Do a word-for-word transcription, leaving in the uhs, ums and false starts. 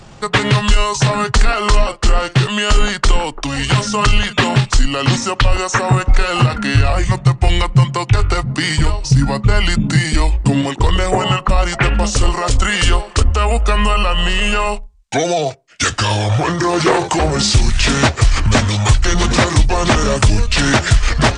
Que tengo miedo, sabes que lo atrae. Que miedito, tú y yo solito. Si la luz se apaga, sabes que es la que hay. No te pongas tanto que te pillo. Si vas de listillo, como el conejo en el party, te paso el rastrillo. Te está buscando el anillo. ¿Cómo? Y acabamos enrollados como el sushi. Menos mal que nuestra ropa no era Gucci.